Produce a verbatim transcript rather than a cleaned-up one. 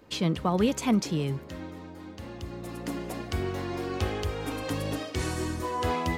patient while we attend to you.